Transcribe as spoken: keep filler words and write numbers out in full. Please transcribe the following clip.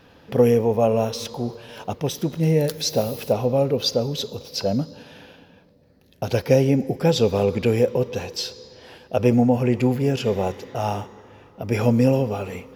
projevoval lásku a postupně je vtahoval do vztahu s otcem a také jim ukazoval, kdo je otec, aby mu mohli důvěřovat a aby ho milovali.